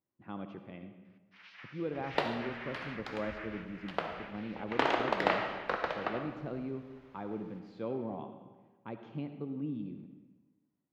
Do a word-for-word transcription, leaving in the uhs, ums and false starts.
and how much you're paying. If you would have asked me this question before I started using Pocket Money, I would have said this, but let me tell you, I would have been so wrong. I can't believe